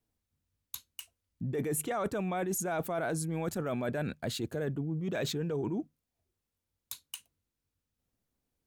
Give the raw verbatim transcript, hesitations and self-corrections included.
Da gaske a watan Maris za a fara azumin watan Ramadan a shekarar dubu biyu da ashirin da hudu?